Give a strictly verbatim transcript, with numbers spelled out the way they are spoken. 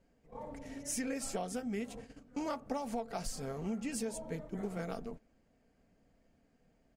silenciosamente uma provocação, um desrespeito do governador.